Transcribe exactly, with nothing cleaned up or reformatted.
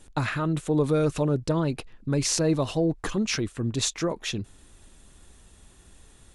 A handful of earth on a dike may save a whole country from destruction.